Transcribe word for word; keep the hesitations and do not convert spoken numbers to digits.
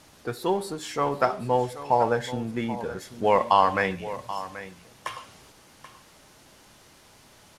The sources show that most Paulician leaders were Armenians.